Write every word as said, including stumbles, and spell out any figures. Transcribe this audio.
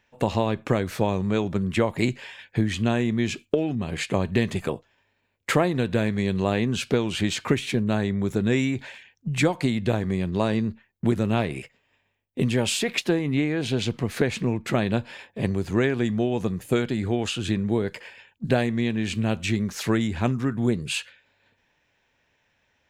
the high-profile Melbourne jockey whose name is almost identical. Trainer Damian Lane spells his Christian name with an E, jockey Damian Lane with an A. In just sixteen years as a professional trainer and with rarely more than thirty horses in work, Damian is nudging three hundred wins.